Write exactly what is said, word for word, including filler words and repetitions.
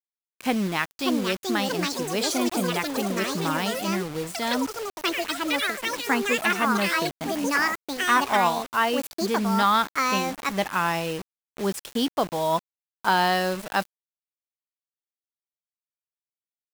connecting with my intuition, connecting with my inner wisdom. Frankly, I had no faith in myself at all. I did not think that I was capable of, of